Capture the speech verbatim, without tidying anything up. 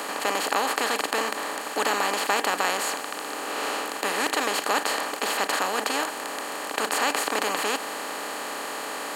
wenn ich aufgeregt bin oder mal nicht weiter weiß. Behüte mich Gott, ich vertraue dir, du zeigst mir den Weg.